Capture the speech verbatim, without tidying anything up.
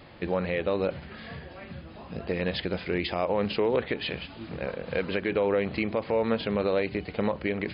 He'd one header that, that Dennis got a through his hat on. So look, it's just, uh, it was a good all-round team performance, and we're delighted to come up here and get